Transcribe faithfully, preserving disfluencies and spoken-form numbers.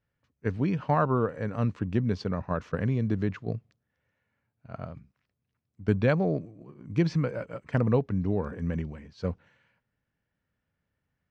if we harbor an unforgiveness in our heart for any individual, um, the devil gives him a, a kind of an open door in many ways. So